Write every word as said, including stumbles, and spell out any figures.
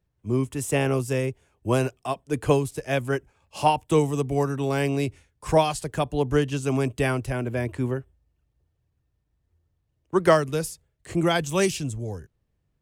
moved to San Jose, went up the coast to Everett, hopped over the border to Langley, crossed a couple of bridges, and went downtown to Vancouver. Regardless, congratulations, Warrior.